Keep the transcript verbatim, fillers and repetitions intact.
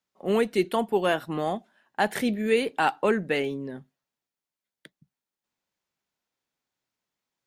ont été temporairement attribués à Holbein.